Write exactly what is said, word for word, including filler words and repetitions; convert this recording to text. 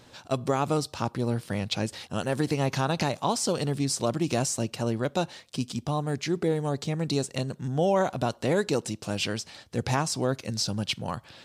of Bravo's popular franchise. And on Everything Iconic, I also interview celebrity guests like Kelly Ripa, Keke Palmer, Drew Barrymore, Cameron Diaz, and more about their guilty pleasures, their past work, and so much more.